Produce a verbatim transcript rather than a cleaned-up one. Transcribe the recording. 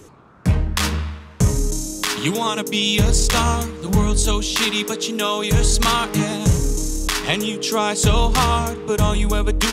You wanna be a star, the world's so shitty but you know you're smart, yeah. And you try so hard, but all you ever do